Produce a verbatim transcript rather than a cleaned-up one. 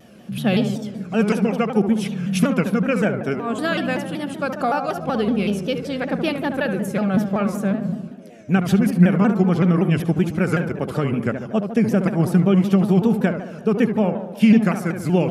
Przejść. Ale też można kupić świąteczne prezenty. Można i wesprzeć na przykład koła gospodyń wiejskich, czyli taka piękna tradycja u nas w Polsce. Na przemyskim jarmarku możemy również kupić prezenty pod choinkę. Od tych za taką symboliczną złotówkę do tych po kilkaset złotych.